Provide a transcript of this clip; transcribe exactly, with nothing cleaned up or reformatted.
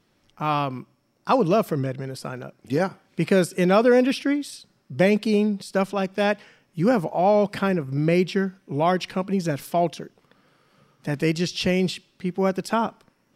Um, I would love for MedMen to sign up. Yeah. Because in other industries, banking, stuff like that, you have all kind of major, large companies that faltered, that they just changed people at the top.